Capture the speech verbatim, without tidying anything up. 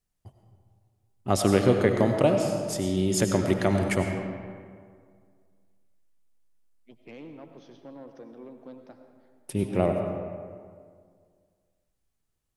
Azulejo que compras, sí se complica mucho. Ok, no, pues es bueno tenerlo en cuenta. Sí, claro.